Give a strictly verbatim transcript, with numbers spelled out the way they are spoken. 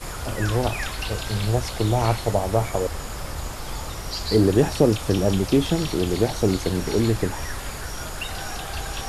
اللي هو الناس كلها عارفة بعضها حوالي. اللي بيحصل في الابليكيشنز واللي بيحصل زي ما بقول لك